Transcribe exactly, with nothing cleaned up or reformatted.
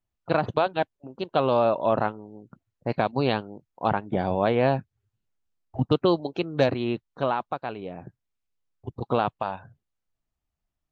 keras banget. Mungkin kalau orang kayak kamu yang orang Jawa ya, putu tuh mungkin dari kelapa kali ya, putu kelapa.